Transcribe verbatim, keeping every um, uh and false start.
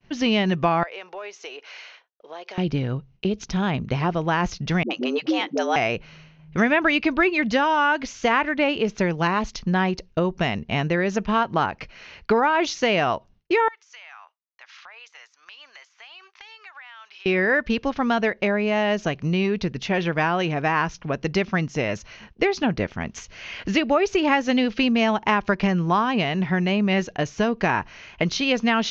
Louisiana bar in Boise. Like I do, it's time to have a last drink, and you can't delay. Remember, you can bring your dog. Saturday is their last night open, and there is a potluck, garage sale, yard sale. The phrases mean the same thing around here. People from other areas, like new to the Treasure Valley, have asked what the difference is. There's no difference. Zoo Boise has a new female African lion. Her name is Ahsoka, and she is now